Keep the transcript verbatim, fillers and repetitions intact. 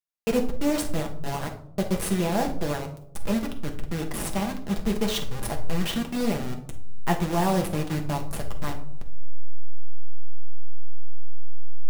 It appears, therefore, that the Sierra forests indicate the extent and positions of ancient aliens as well as their results of climate.